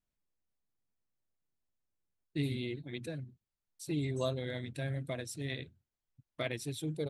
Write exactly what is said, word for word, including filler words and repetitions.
Sí, a mí también. Sí, igual, bebé, a mí también me parece, parece súper.